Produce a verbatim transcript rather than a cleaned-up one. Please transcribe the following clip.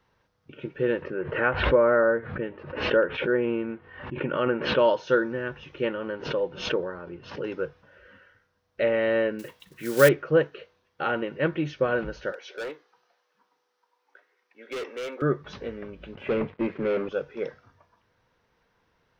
You can pin it to the taskbar, pin it to the start screen. You can uninstall certain apps. You can't uninstall the store, obviously, but and if you right-click on an empty spot in the start screen, you get name groups, and you can change these names up here.